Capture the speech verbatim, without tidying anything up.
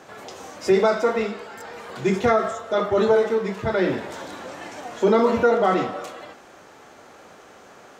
সেই বাচ্চাটি দীক্ষা, তার পরিবারে কেউ দীক্ষা নেয়নি, সোনামুখী তার বাড়ি।